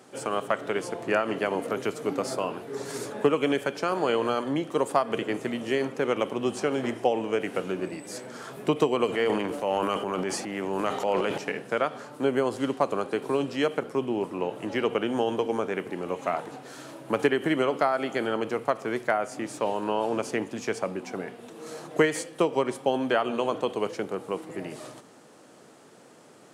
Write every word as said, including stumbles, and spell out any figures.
Sono a Factory S P A, mi chiamo Francesco Tassone. Quello che noi facciamo è una microfabbrica intelligente per la produzione di polveri per le edilizie. Tutto quello che è un intonaco, un adesivo, una colla, eccetera, noi abbiamo sviluppato una tecnologia per produrlo in giro per il mondo con materie prime locali. Materie prime locali che nella maggior parte dei casi sono una semplice sabbia e cemento. Questo corrisponde al novantotto per cento del prodotto finito.